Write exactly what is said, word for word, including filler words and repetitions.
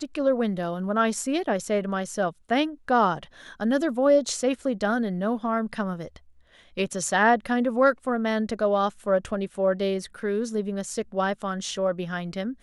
particular window, and when I see it, I say to myself, thank God, another voyage safely done and no harm come of it. It's a sad kind of work for a man to go off for a twenty-four days' cruise, leaving a sick wife on shore behind him,